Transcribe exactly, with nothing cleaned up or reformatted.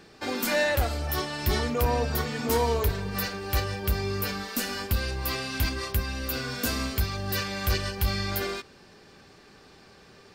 kuzera kuno kuri moto